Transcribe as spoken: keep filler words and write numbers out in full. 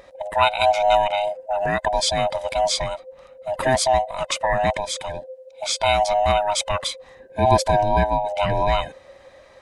great ingenuity, remarkable scientific insight, and consummate experimental skill, he stands in many respects almost on the level of Galileo.